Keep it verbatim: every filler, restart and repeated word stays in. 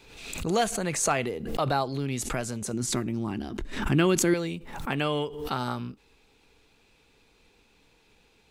less than excited about Looney's presence in the starting lineup. I know it's early. I know um,